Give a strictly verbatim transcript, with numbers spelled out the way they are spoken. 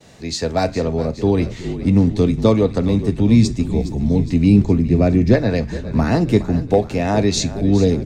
riservati a lavoratori in un territorio altamente turistico, con molti vincoli di vario genere, ma anche con poche aree sicure